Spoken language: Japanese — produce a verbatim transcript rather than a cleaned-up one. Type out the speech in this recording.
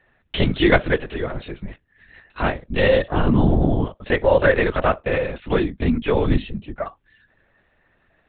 研究が全てという話ですね。はい。で、あのー、成功されている方って、すごい勉強熱心というか、